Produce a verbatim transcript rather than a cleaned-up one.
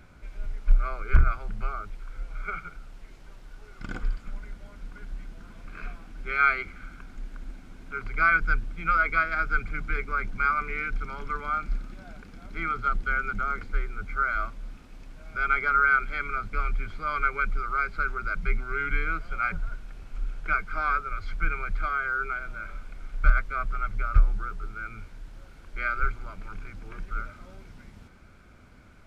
Oh yeah, a whole bunch. Yeah, I, there's a guy with them, you know that guy that has them two big like Malamutes, some older ones? He was up there and the dog stayed in the trail. Then I got around him and I was going too slow and I went to the right side where that big root is and I got caught and I spit in my tire and I had to back up and I've got over it, but then, yeah, there's a lot more people up there.